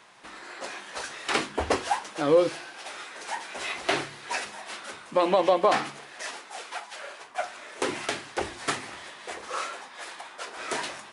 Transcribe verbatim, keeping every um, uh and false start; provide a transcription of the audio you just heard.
Oh. Bang, bang, bang, bang.